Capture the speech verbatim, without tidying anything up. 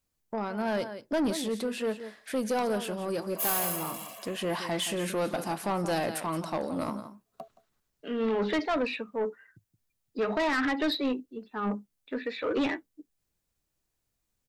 哇，那那你是就是睡觉的时候也会戴吗？就是还是说把它放在床头呢？嗯，我睡觉的时候也会啊，它就是一一条就是手链。